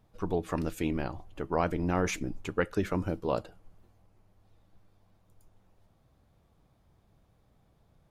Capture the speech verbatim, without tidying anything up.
separable from the female, deriving nourishment directly from her blood.